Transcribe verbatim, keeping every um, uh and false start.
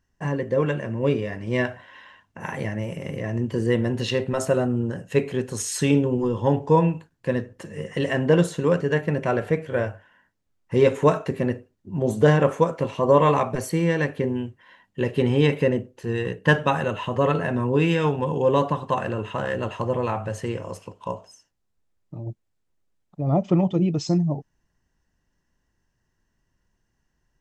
أهل الدولة الأموية يعني هي، يعني يعني انت زي ما انت شايف مثلا فكرة الصين وهونج كونج، كانت الأندلس في الوقت ده كانت على فكرة هي في وقت كانت مزدهرة في وقت الحضارة العباسية، لكن لكن هي كانت تتبع إلى الحضارة الأموية وم- ولا تخضع إلى الح- إلى الحضارة العباسية أصلا خالص. اه، انا معاك في النقطه دي، بس انا